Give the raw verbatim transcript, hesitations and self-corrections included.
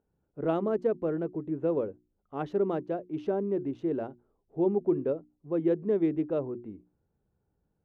रामाच्या पर्णकुटीजवळ आश्रमाच्या ईशान्य दिशेला होमकुंड व यज्ञवेदिका होती.